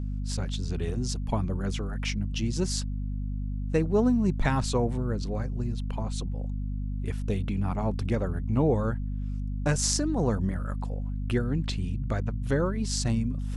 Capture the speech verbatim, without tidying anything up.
such as it is upon the resurrection of Jesus, they willingly pass over as lightly as possible, if they do not altogether ignore a similar miracle guaranteed by the very same